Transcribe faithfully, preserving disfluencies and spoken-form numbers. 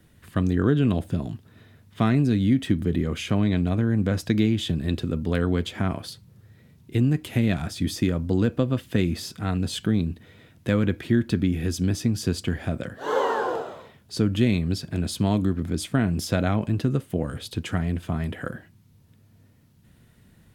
from the original film, finds a YouTube video showing another investigation into the Blair Witch house. In the chaos, you see a blip of a face on the screen that would appear to be his missing sister Heather. So James and a small group of his friends set out into the forest to try and find her.